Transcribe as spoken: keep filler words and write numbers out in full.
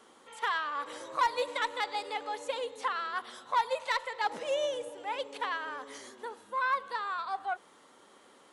Holy Tata, the negotiator. Holy Tata, the peacemaker. The Father of our